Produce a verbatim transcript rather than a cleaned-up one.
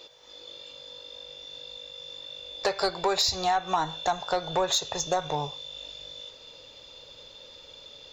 Так как больше не обман, там как больше пиздобол.